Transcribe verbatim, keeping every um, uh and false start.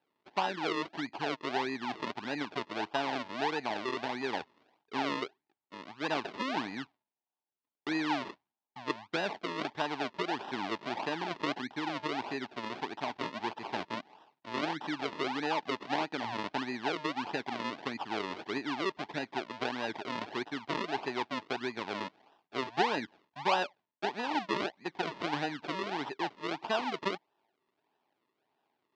find ways to take away these Second Amendment, take away firearms little by little by little. And what I've seen is the best thing that probably could have seen, which was so many people, including here in the state of Florida, the Council in just a second, wanting to just say, you know what, that's not going to happen. These road building Second Amendment sanctuaries, but it will protect the gun rights in the state. It's doing what the open federal government is doing. But what really brought the question home to me was if we're trying to put